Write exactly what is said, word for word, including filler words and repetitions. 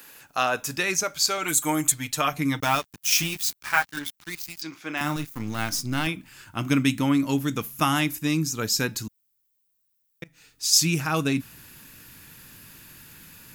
Uh, today's episode is going to be talking about the Chiefs-Packers preseason finale from last night. I'm going to be going over the five things that I said to see how they